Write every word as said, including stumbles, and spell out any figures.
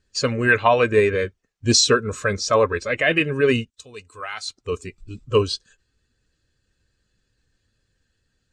some weird holiday that this certain friend celebrates. Like, I didn't really totally grasp those those